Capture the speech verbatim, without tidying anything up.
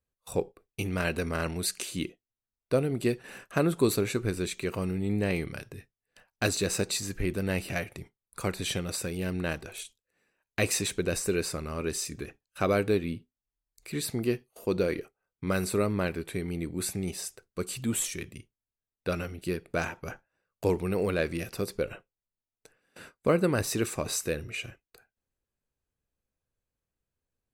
خب این مرد مرموز کیه؟ دانا میگه هنوز گزارش پزشکی قانونی نیومده. از جسد چیزی پیدا نکردیم. کارت شناسایی هم نداشت. عکسش به دست رسانه ها رسیده. خبر داری؟ کریس میگه خدایا منظورم مرد توی مینیبوس نیست. با کی دوست شدی؟ دانا میگه به به قربون اولویتات برم. وارد مسیر فاستر میشن.